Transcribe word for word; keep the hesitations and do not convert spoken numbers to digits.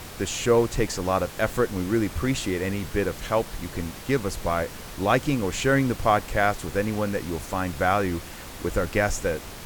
The show takes a lot of effort, and we really appreciate any bit of help you can give us by liking or sharing the podcast with anyone that you'll find value with our guests that